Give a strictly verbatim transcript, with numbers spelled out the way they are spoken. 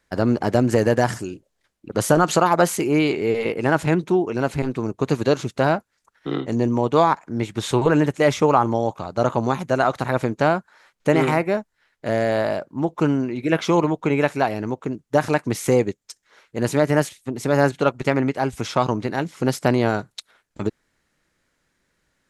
ادام ادام زي ده دخل. بس انا بصراحه بس ايه، إيه اللي انا فهمته اللي انا فهمته من الكتب الفيديو اللي شفتها، مم. ان الموضوع مش بالسهوله ان انت تلاقي شغل على المواقع. ده رقم واحد، ده لا اكتر حاجه فهمتها. تاني مم. حاجه، آه ممكن يجي لك شغل، ممكن يجي لك لا، يعني ممكن دخلك مش ثابت. يعني سمعت ناس سمعت ناس بتقول لك بتعمل مئة ألف في الشهر و200 ألف، في ناس تانية ما